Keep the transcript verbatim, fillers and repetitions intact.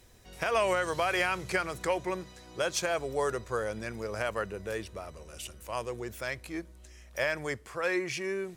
Hello, everybody. I'm Kenneth Copeland. Let's have a word of prayer, and then we'll have our today's Bible lesson. Father, we thank you, and we praise you,